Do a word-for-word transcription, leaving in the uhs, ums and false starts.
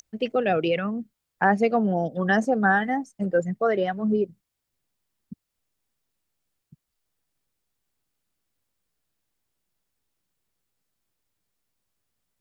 Atlántico lo abrieron hace como unas semanas, entonces podríamos ir.